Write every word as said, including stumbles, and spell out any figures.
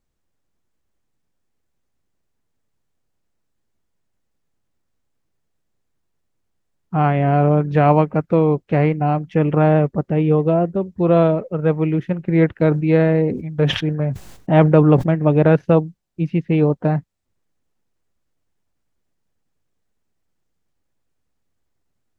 हाँ यार, और जावा का तो क्या ही नाम चल रहा है, पता ही होगा। तो पूरा रेवोल्यूशन क्रिएट कर दिया है इंडस्ट्री में। ऐप डेवलपमेंट वगैरह सब इसी से ही होता है।